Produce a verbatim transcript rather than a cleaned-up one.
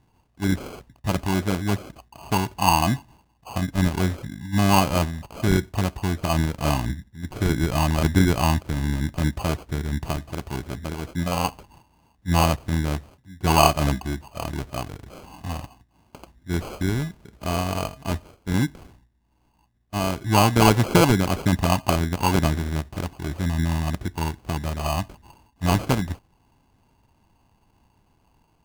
the caterpillars that are still on, and, and it was more um, the caterpillars on their own. To, um, I did it on them and, and posted and tried caterpillars, but it was not, not a thing that got a lot on a good side about it. Uh, this year, uh, I think, uh, yeah, there was a survey that was sent out by the organizers of caterpillars, and I know a lot of people filled that out, and I started